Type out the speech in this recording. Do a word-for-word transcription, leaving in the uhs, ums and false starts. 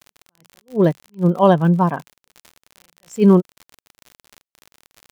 luulet minun olevan varattu, että sinun